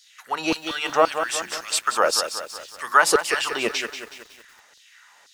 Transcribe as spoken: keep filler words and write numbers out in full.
twenty-eight million drivers who trust Progressive. Progressive Casualty Insurance.